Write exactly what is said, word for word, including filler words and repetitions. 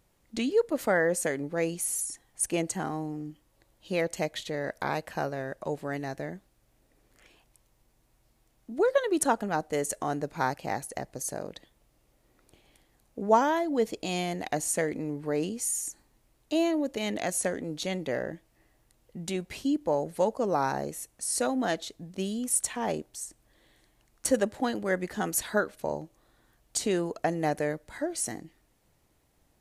Do you prefer a certain race, skin tone, hair texture, eye color over another? We're going to be talking about this on the podcast episode. Why within a certain race and within a certain gender do people vocalize so much these types to the point where it becomes hurtful to another person?